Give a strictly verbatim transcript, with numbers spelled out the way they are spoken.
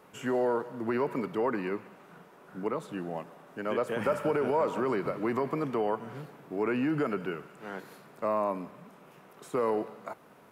You're, we've opened the door to you. What else do you want? You know, that's, that's what it was, really. That we've opened the door. Mm-hmm. What are you going to do? All right. Um, so